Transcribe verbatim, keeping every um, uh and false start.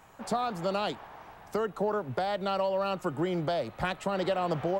Times of the night. Third quarter, bad night all around for Green Bay. Pack trying to get on the board.